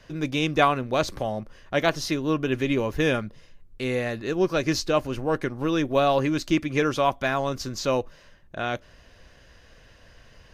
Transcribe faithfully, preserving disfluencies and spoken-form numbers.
In the game down in West Palm, I got to see a little bit of video of him, and it looked like his stuff was working really well. He was keeping hitters off balance, and so uh,